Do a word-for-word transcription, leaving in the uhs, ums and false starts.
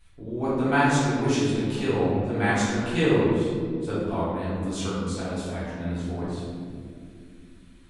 "What the master wishes to kill, the master kills," said the Dog Man with a certain satisfaction in his voice.